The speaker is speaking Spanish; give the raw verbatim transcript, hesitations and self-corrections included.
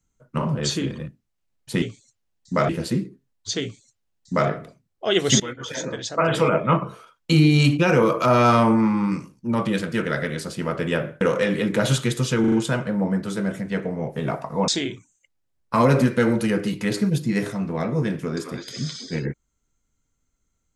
¿no? Es, Sí, eh, sí, vale, dice así. sí. Vale. Oye, pues Sí, sí, pues pues es eso, panel interesante. solar, ¿no? Y claro, am, no tiene sentido que la cargues así batería, pero el, el caso es que esto se usa en, en momentos de emergencia como el apagón. Sí. Ahora te pregunto yo a ti, ¿crees que me estoy dejando algo dentro de este kit?